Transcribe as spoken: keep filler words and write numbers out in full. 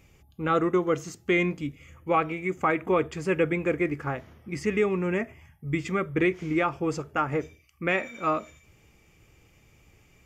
Naruto versus pen की, वो आगे की फ़ाइट को अच्छे से डबिंग करके दिखाए, इसीलिए उन्होंने बीच में ब्रेक लिया हो सकता है। मैं आ,